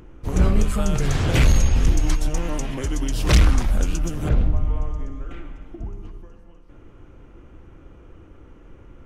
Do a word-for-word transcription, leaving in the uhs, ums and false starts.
Tony Crumble.